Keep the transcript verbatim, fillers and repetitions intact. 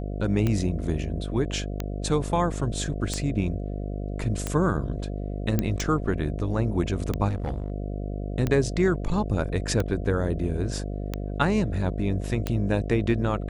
amazing visions which, so far from superseding, confirmed and interpreted the language of the Bible. And as dear Papa accepted their ideas, I am happy in thinking that they did not